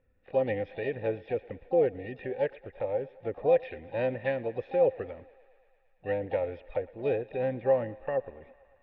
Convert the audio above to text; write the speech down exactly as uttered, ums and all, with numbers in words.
Fleming Estate has just employed me to expertise the collection and handle the sale for them. Rand got his pipe lit and drawing properly.